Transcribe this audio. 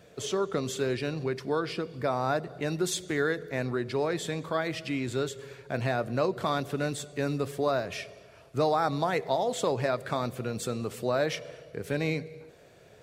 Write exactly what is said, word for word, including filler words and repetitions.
circumcision, which worship God in the Spirit and rejoice in Christ Jesus and have no confidence in the flesh. Though I might also have confidence in the flesh, if any